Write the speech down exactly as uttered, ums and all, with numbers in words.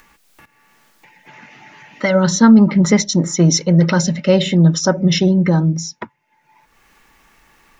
There are some inconsistencies in the classification of submachine guns.